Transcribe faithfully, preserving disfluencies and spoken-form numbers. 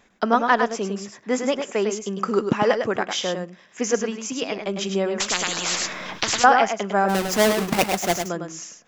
Among other things, this next phase include pilot production, feasibility and engineering studies, as well as environmental impact assessments.